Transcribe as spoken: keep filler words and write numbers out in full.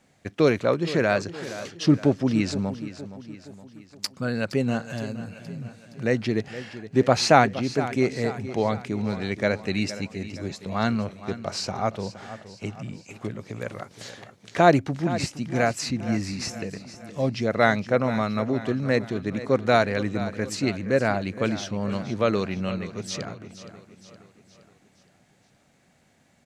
direttore Claudio Cerasa sul populismo. Vale la pena eh, leggere dei passaggi, perché è un po' anche una delle caratteristiche di questo anno, del passato e di quello che verrà. Cari populisti, grazie di esistere. Oggi arrancano, ma hanno avuto il merito di ricordare alle democrazie liberali quali sono i valori non negoziabili.